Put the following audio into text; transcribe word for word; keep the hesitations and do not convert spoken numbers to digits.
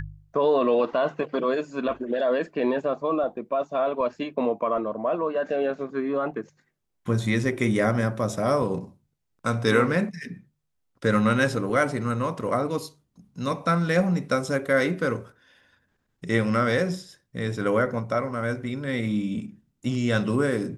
Todo lo botaste, pero es la primera vez que en esa zona te pasa algo así como paranormal o ya te había sucedido antes. Pues fíjese que ya me ha pasado Mm, anteriormente, pero no en ese lugar, sino en otro. Algo s- no tan lejos ni tan cerca de ahí, pero eh, una vez, eh, se lo voy a contar, una vez vine y, y anduve